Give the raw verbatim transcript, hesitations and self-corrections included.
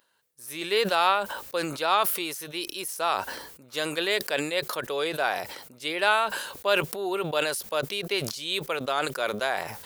जिले दा पंजाह् फीसदी हिस्सा जंगलें कन्नै खटोए दा ऐ जेह्ड़ा भरपूर बनस्पति ते जीव प्रदान करदा ऐ